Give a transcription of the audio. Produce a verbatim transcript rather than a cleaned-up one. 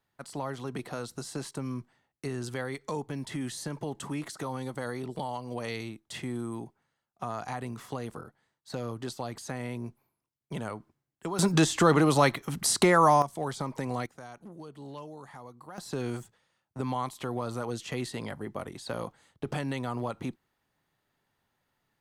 That's largely because the system is very open to simple tweaks going a very long way to uh, adding flavor. So just like saying, you know, it wasn't destroy, but it was like scare off or something like that would lower how aggressive the monster was that was chasing everybody. So depending on what people